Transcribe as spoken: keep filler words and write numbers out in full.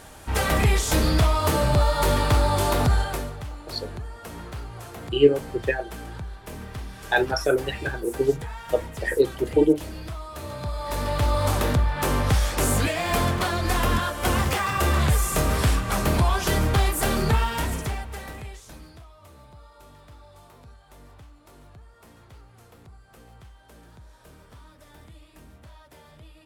ايه رد فعل؟ هل مثلا احنا هنقول لهم طب انتوا خدوا